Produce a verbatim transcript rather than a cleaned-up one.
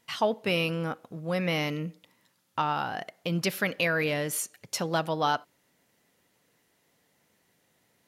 helping women uh, in different areas to level up.